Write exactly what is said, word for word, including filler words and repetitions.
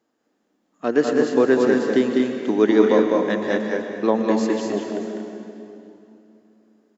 Other Singaporeans have things to worry about and have long lists moved.